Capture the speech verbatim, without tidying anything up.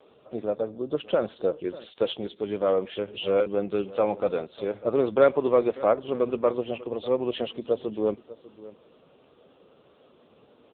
W ostatnich latach były dość częste, więc też nie spodziewałem się, że będę całą kadencję. Natomiast brałem pod uwagę fakt, że będę bardzo ciężko pracował, bo do ciężkiej pracy byłem